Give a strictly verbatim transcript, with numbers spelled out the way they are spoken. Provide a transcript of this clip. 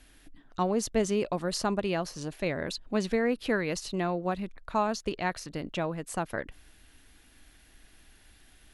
always busy over somebody else's affairs, was very curious to know what had caused the accident Joe had suffered.